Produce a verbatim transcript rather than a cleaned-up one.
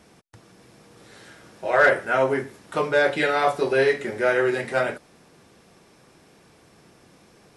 Alright, now we've come back in off the lake and got everything kind of